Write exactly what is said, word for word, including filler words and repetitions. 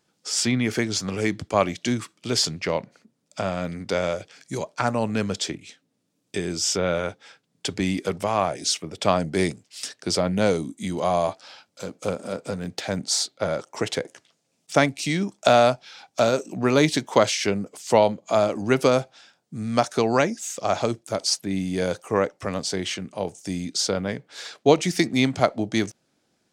Senior figures in the Labour Party, do listen, John, and uh, your anonymity is uh, to be advised for the time being, because I know you are a, a, an intense uh, critic. Thank you. Uh, a related question from uh, River McElraith. I hope that's the uh, correct pronunciation of the surname. What do you think the impact will be of